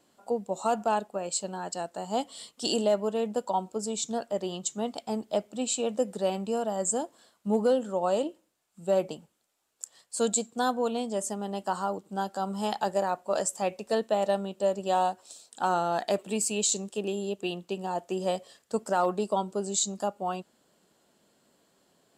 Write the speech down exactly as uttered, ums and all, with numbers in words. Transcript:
को बहुत बार क्वेश्चन आ जाता है कि elaborate the compositional arrangement and appreciate the grandeur as a Mughal royal wedding. So so, जितना बोलें जैसे मैंने कहा उतना कम है। अगर आपको एस्थेटिकल पैरामीटर या एप्रिसिएशन के लिए ये पेंटिंग आती है तो क्राउडी कॉम्पोजिशन का पॉइंट